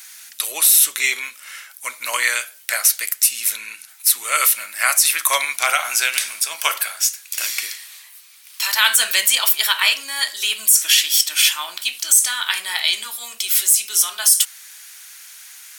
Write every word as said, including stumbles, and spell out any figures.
Trost zu geben und neue Perspektiven zu eröffnen. Herzlich willkommen, Pater Anselm, in unserem Podcast. Danke. Pater Anselm, wenn Sie auf Ihre eigene Lebensgeschichte schauen, gibt es da eine Erinnerung, die für Sie besonders